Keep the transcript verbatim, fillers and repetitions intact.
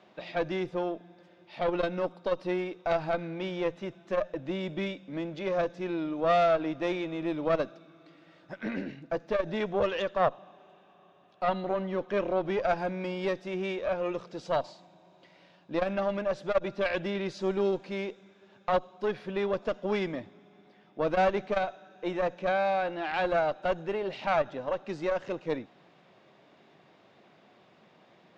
الحديث حول نقطة أهمية التأديب من جهة الوالدين للولد. التأديب والعقاب أمر يقر بأهميته أهل الاختصاص، لأنه من أسباب تعديل سلوك الطفل وتقويمه، وذلك إذا كان على قدر الحاجة. ركز يا أخي الكريم.